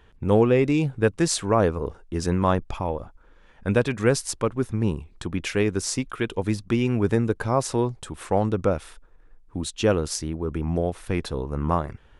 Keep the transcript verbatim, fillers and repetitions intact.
Know, lady, that this rival is in my power, and that it rests but with me to betray the secret of his being within the castle to Front de Bœuf, whose jealousy will be more fatal than mine.